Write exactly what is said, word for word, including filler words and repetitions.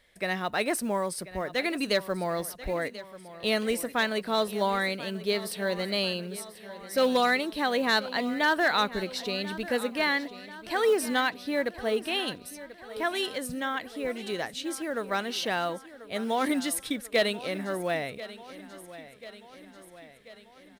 Gonna help, I guess, moral support. They're gonna be there for moral support. And Lisa finally calls Lauren and gives her the names. So Lauren and Kelly have another awkward exchange because, again, Kelly is not here to play games. Kelly is not here to do that. She's here to run a show, and Lauren just keeps getting in her way.